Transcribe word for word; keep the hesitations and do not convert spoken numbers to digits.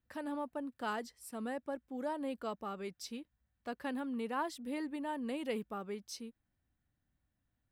जखन हम अपन काज समय पर पूरा नहि कऽ पबैत छी तखन हम निराश भेल बिना नहि रहि पबैत छी।